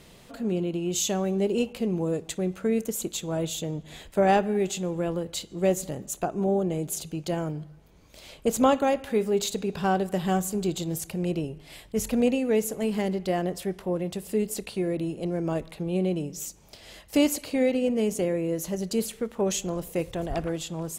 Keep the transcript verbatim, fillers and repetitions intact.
communities, showing that it can work to improve the situation for Aboriginal residents, but more needs to be done. It's my great privilege to be part of the House Indigenous Committee. This committee recently handed down its report into food security in remote communities. Food security in these areas has a disproportionate effect on Aboriginal